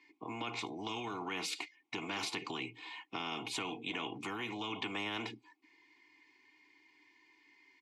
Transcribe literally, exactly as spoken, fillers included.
a much lower risk domestically. Um, so, you know, very low demand.